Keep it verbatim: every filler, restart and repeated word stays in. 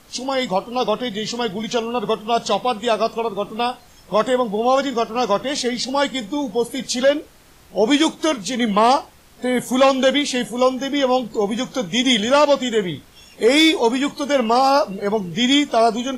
সময় এই ঘটনা ঘটে, যে সময় গুলি চালানোর ঘটনা, চপার দিয়ে আঘাত করার ঘটনা ঘটে এবং বোমাবাজির ঘটনা ঘটে, সেই সময় কিন্তু উপস্থিত ছিলেন অভিযুক্তর যিনি মা ফুলন দেবী, সেই ফুলন দেবী এবং অভিযুক্ত দিদি লীলাবতী দেবী। এই অভিযুক্তদের মা এবং দিদি তারা দুজন